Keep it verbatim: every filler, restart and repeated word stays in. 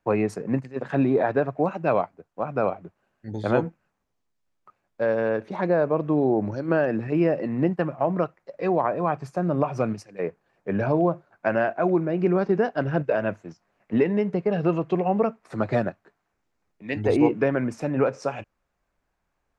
كويسه ان انت تخلي ايه اهدافك واحده واحده واحده واحده. تمام. بالظبط. آه في حاجه برضو مهمه اللي هي ان انت عمرك اوعى اوعى تستنى اللحظه المثاليه، اللي هو انا اول ما يجي الوقت ده انا هبدا انفذ، لان انت كده هتفضل طول عمرك في مكانك، ان انت ايه بالظبط. دايما مستني الوقت الصح.